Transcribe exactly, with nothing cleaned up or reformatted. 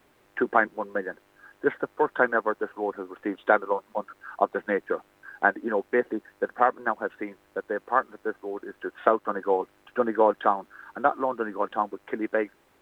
two point one million. This is the first time ever this road has received standalone funds of this nature. And, you know, basically the department now has seen that the part of this road is to South Donegal, to Donegal town, and not alone Donegal town, but Killybegs